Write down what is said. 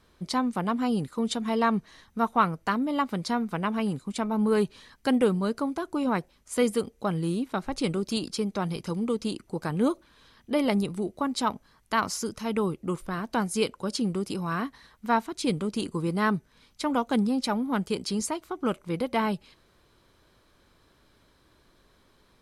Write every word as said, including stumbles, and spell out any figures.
phần trăm vào năm hai nghìn không trăm hai mươi lăm và khoảng tám mươi lăm phần trăm vào năm hai nghìn không trăm ba mươi, cần đổi mới công tác quy hoạch, xây dựng, quản lý và phát triển đô thị trên toàn hệ thống đô thị của cả nước. Đây là nhiệm vụ quan trọng, tạo sự thay đổi đột phá toàn diện quá trình đô thị hóa và phát triển đô thị của Việt Nam, trong đó cần nhanh chóng hoàn thiện chính sách pháp luật về đất đai,